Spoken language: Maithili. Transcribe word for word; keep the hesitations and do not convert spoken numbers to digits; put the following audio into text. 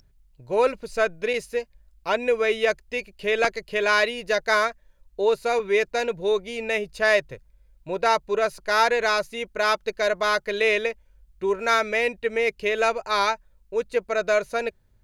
गोल्फ सदृश अन्य वैयक्तिक खेलक खेलाड़ी जकाँ ओसब वेतनभोगी नहि छथि, मुदा पुरस्कार राशि प्राप्त करबाक लेल टूर्नामेण्टमे खेलब आ उच्च प्रदर्शन।